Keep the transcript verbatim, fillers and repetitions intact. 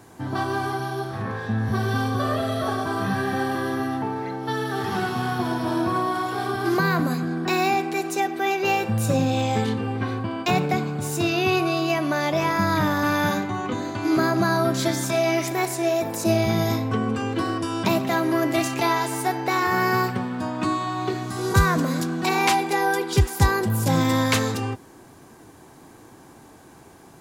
Мама, это теплый ветер, это синие моря. Мама лучше всех на свете, это мудрость, красота. Мама, это лучик солнца.